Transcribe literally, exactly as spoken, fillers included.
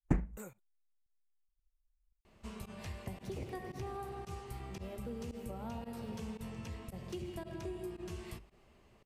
Таких, как я, не бывает, таких, как ты.